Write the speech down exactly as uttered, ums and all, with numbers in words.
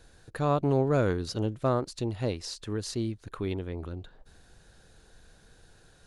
The cardinal rose and advanced in haste to receive the Queen of England.